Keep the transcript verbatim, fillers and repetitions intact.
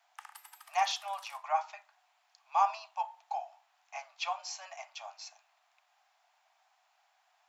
National Geographic, Mami Popko, and Johnson and Johnson.